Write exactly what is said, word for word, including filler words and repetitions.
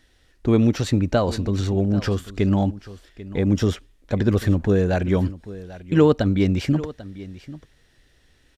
tuve muchos invitados, entonces hubo muchos que no, eh, muchos capítulos que no pude dar yo. Y luego también dije, no,